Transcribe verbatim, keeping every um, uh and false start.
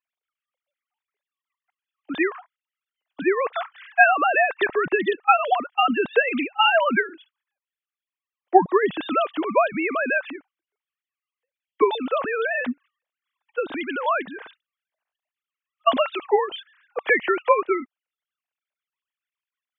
Zero. Zero. And I'm not asking for a ticket. I don't want. I'm just saying the Islanders were gracious enough to invite me and my nephew. Booms, on the other hand, doesn't even know I exist. Unless, of course, a picture is posted.